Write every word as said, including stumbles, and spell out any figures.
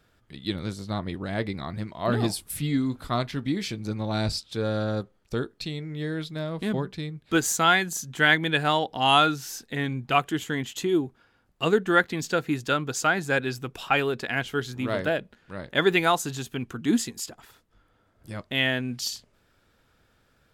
you know, this is not me ragging on him, are no. his few contributions in the last uh, thirteen years now, yeah, fourteen. Besides Drag Me to Hell, Oz, and Doctor Strange two, other directing stuff he's done besides that is the pilot to Ash versus the Evil right, Dead. Right. Everything else has just been producing stuff. Yep. And